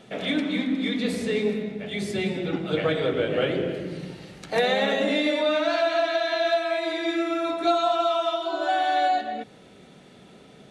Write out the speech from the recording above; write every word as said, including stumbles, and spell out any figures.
You, you, you just sing, you sing the, the regular bit, ready? Anywhere you go, let